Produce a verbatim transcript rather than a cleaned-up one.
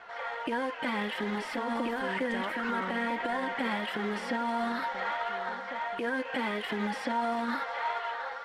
You're bad for my soul. You're good for my bad, but bad for my soul. You're bad for my soul.